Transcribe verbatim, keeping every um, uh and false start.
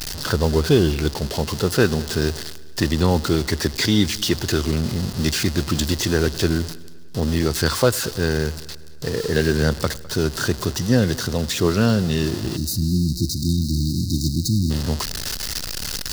très angoissé, je le comprends tout à fait. Donc c'est, c'est évident que, que cette crise, qui est peut-être une, une des crises les plus difficiles à laquelle on a eu à faire face, euh, elle a des impacts très quotidiens, elle est très anxiogène et, et c'est le quotidien des, des débutants. Donc